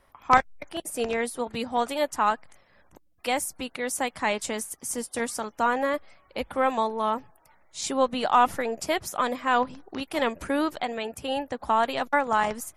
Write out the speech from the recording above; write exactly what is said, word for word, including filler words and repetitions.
Hardworking Seniors will be holding a talk with guest speaker psychiatrist Sister Sultana Ikramullah. She will be offering tips on how we can improve and maintain the quality of our lives